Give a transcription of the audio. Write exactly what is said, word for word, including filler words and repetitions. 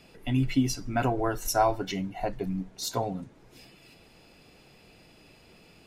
Any piece of metal worth salvaging had been stolen.